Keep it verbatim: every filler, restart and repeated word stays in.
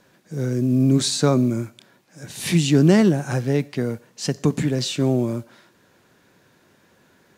euh, nous sommes fusionnels avec euh, cette population euh,